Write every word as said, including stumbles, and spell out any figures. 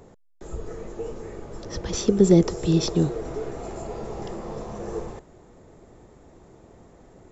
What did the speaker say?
спасибо за эту песню.